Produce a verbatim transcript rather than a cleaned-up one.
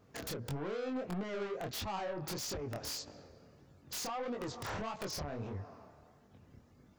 to bring Mary a child to save us. Solomon is prophesying here.